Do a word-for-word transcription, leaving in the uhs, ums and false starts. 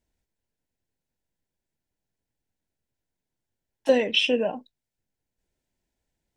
对，是的。